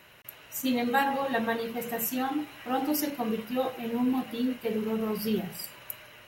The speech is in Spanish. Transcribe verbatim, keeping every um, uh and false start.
Sin embargo, la manifestación pronto se convirtió en un motín que duró dos días.